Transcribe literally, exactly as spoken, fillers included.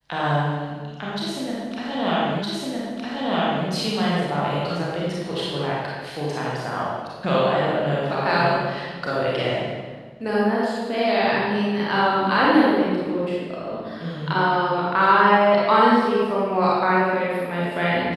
Um, I'm just in a I don't know, I'm in just in a I don't know, I'm in two minds about it 'cause I've been to Portugal, like, four times now, so I don't know if I wanna Wow. go again. No, that's fair. I mean, um, I've never been to Portugal. Mhm. Um, I honestly, from what I've heard from my friends